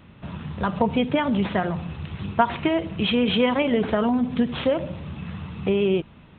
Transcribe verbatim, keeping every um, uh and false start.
la propriétaire du salon. Parce que j'ai géré le salon toute seule et